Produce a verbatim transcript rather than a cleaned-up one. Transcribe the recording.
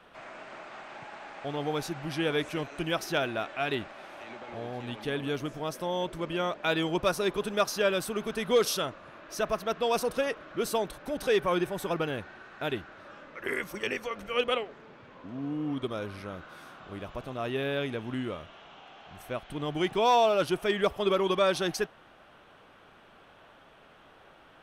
On en va essayer de bouger avec Anthony Martial là. Allez. Oh, nickel, bien joué pour l'instant, tout va bien. Allez, on repasse avec Anthony Martial sur le côté gauche. C'est reparti maintenant, on va centrer. Le centre, contré par le défenseur albanais. Allez. Allez, faut y aller, faut récupérer le ballon. Ouh, dommage. Oh, il est reparti en arrière, il a voulu euh, faire tourner en bourrique. Oh là là, j'ai failli lui reprendre le ballon, dommage avec cette...